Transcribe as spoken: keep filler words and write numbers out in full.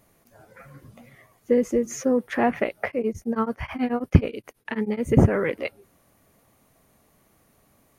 This is so traffic is not halted unnecessarily.